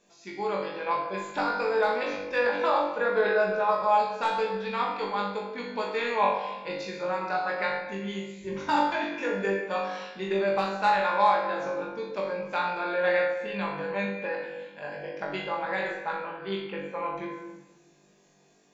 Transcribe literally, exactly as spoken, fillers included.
Sicuro che gliel'ho pestato veramente, no, proprio ho alzato il ginocchio quanto più potevo e ci sono andata cattivissima perché ho detto gli deve passare la voglia, soprattutto pensando alle ragazzine ovviamente eh, che capito magari stanno lì che sono più